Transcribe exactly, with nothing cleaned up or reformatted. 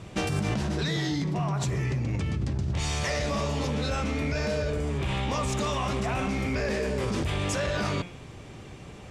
Liipasin, ei olnud lämme, Moskva on kämme, see on